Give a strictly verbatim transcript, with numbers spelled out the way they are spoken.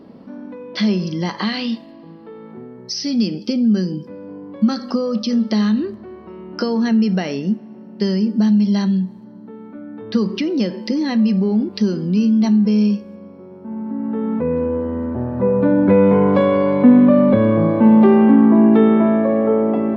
Thầy là ai? Suy niệm tin mừng Marco chương tám, câu hai mươi bảy tới ba mươi lăm, thuộc Chủ nhật thứ hai mươi bốn thường niên năm B.